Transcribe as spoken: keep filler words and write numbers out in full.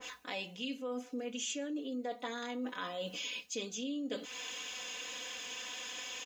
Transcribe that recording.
I give off medicine in the time I changing the